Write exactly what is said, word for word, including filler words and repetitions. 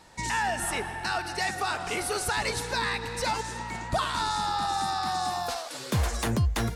Esse é o D J Fabrício Satisfaction.